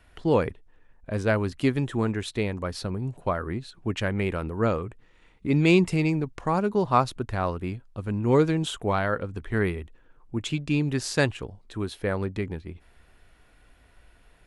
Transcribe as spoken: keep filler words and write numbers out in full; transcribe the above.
employed, as I was given to understand by some inquiries which I made on the road, in maintaining the prodigal hospitality of a northern squire of the period, which he deemed essential to his family dignity.